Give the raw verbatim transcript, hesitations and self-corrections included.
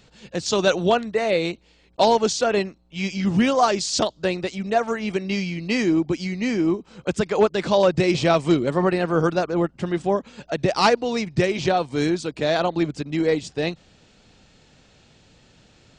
and so that one day, all of a sudden, you, you realize something that you never even knew you knew, but you knew. It's like what they call a deja vu. Everybody ever heard that term before? A de I believe deja vus, okay? I don't believe it's a new age thing.